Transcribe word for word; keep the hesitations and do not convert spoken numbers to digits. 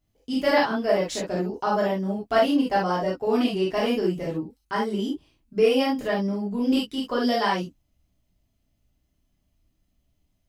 ಇತರ ಅಂಗರಕ್ಷಕರು ಅವರನ್ನು ಪರಿಮಿತವಾದ ಕೋಣೆಗೆ ಕರೆದೊಯ್ದರು, ಅಲ್ಲಿ ಬೇಯಂತ್‌ರನ್ನು ಗುಂಡಿಕ್ಕಿ ಕೊಲ್ಲಲಾಯಿ